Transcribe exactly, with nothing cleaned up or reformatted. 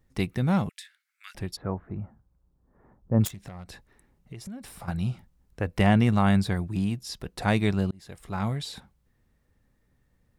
"Dig them out," muttered Sophie. Then she thought, "Isn't it funny that dandelions are weeds, but tiger lilies are flowers?"